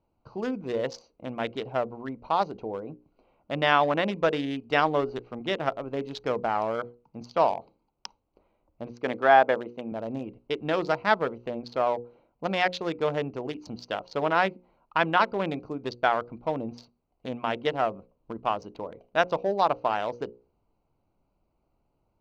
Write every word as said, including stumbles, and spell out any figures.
include this in my GitHub repository. And now when anybody downloads it from GitHub, they just go Bower install. And it's going to grab everything that I need. It knows I have everything, so let me actually go ahead and delete some stuff. So when I, I'm not going to include this Bower components in my GitHub repository. That's a whole lot of files that